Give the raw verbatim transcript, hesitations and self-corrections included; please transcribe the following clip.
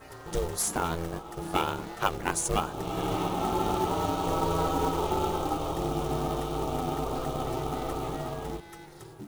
دوستان و همرسمان،